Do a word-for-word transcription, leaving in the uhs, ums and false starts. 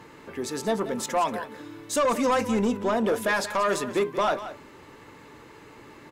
has never been stronger. So if you like the unique blend of fast cars and big butt,